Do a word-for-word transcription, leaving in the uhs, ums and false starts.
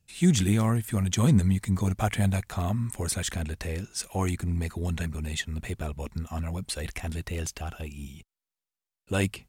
hugely, or if you want to join them, you can go to patreon.com forward slash Candlelit Tales, or you can make a one-time donation on the PayPal button on our website, candlelit tales dot I E. Like,